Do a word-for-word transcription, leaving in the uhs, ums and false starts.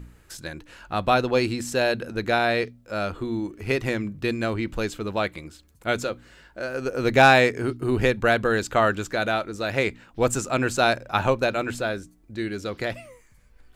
accident. Uh, by the way, he said the guy uh, who hit him didn't know he plays for the Vikings. All right, so uh, the, the guy who, who hit Bradbury's car just got out and was like, hey, what's this undersized? I hope that undersized dude is okay.